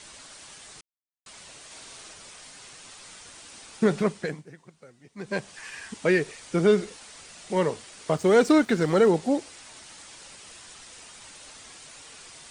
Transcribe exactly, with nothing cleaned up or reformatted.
Otro pendejo también. Oye, entonces, bueno, pasó eso de que se muere Goku.